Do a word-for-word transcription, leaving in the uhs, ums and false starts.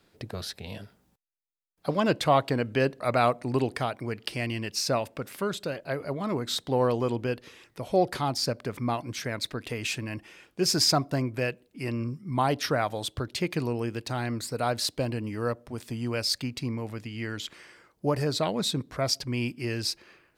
to go skiing. I want to talk in a bit about Little Cottonwood Canyon itself, but first I, I want to explore a little bit the whole concept of mountain transportation. And this is something that in my travels, particularly the times that I've spent in Europe with the U S ski team over the years, what has always impressed me is